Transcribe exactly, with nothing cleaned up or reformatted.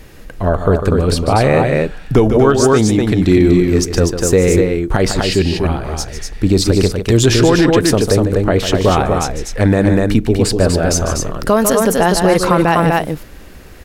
are hurt the most by it, the worst thing you can do is to say prices shouldn't rise. Because like if there's a shortage of something, the price should rise. And then people will spend less on it. Gowan says the best way to combat inflation